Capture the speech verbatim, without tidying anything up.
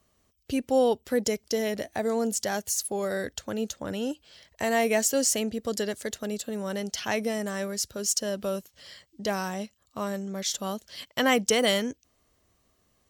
people predicted everyone's deaths for twenty twenty, and I guess those same people did it for twenty twenty-one, and Tyga and I were supposed to both die on March twelfth, and I didn't.